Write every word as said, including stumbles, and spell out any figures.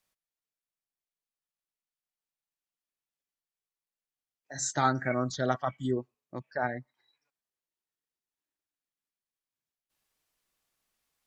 È stanca, non ce la fa più. Ok.